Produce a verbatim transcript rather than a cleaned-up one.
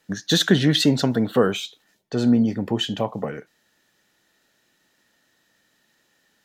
Just because you've seen something first doesn't mean you can post and talk about it.